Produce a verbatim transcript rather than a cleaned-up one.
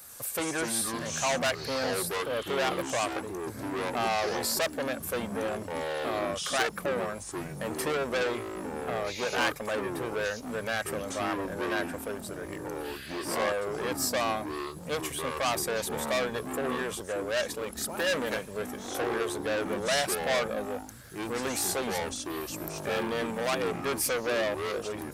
feeders and callback pens uh, throughout the property. Uh, we supplement feed them uh, cracked corn until they uh, get acclimated to their, their natural environment and the natural foods that are here. So it's an uh, interesting process. We started it four years ago. We actually experimented with it four years ago, the last part of the release season. And then like it did so well that we